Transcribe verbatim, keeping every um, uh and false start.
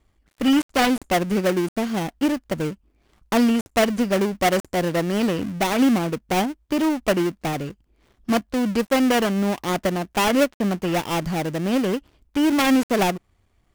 Free style ಸ್ಪರ್ಧೆಗಳು ಸಹ ಇರುತ್ತವೆ. ಅಲ್ಲಿ ಸ್ಪರ್ಧಿಗಳು ಪರಸ್ಪರರ ಮೇಲೆ ದಾಳಿ ಮಾಡುತ್ತಾ ತಿರುವು ಪಡೆಯುತ್ತಾರೆ ಮತ್ತು ಡಿಫೆಂಡರ್ ಅನ್ನು ಆತನ ಕಾರ್ಯಕ್ಷಮತೆಯ ಆಧಾರದ ಮೇಲೆ ತೀರ್ಮಾನಿಸಲಾಗುತ್ತದೆ.